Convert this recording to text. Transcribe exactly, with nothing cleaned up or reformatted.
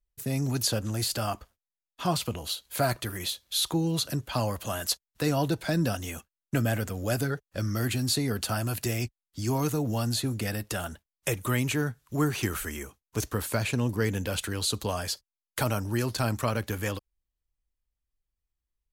thing would suddenly stop. Hospitals, factories, schools, and power plants, they all depend on you. No matter the weather, emergency, or time of day, you're the ones who get it done. At Grainger, we're here for you with professional-grade industrial supplies. Count on real-time product availability.